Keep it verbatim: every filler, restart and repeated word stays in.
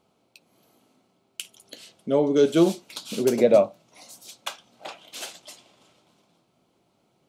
You know what we're going to do? We're going to get a